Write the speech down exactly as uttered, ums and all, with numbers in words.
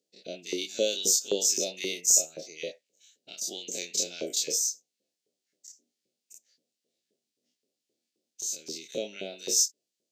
and the hurdles course is on the inside here. That's one thing to notice. So as you come around this